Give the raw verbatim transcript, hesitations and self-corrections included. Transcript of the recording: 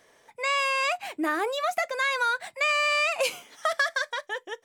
ねえ、何にもしたくないもんねえ